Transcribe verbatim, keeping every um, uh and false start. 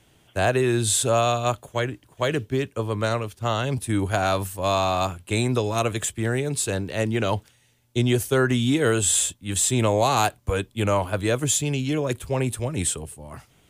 That is uh, quite quite a bit of amount of time to have uh, gained a lot of experience. And, and, you know, in your thirty years, you've seen a lot. But, you know, have you ever seen a year like twenty twenty so far?